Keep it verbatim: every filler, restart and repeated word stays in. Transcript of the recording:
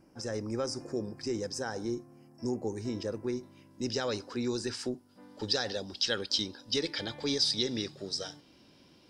byaye mwibaza uko uwo mubyeyi yabyaye n'urwo ruhinja rwe n'ibyabaye kuri Yosefu kubyarira mu kiraro cy'inka byerekana ko Yesu yemeye kuza